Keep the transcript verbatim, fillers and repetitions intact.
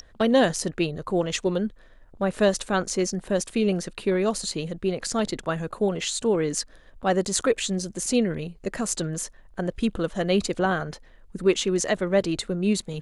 My nurse had been a Cornish woman. My first fancies and first feelings of curiosity had been excited by her Cornish stories, by the descriptions of the scenery, the customs, and the people of her native land, with which she was ever ready to amuse me.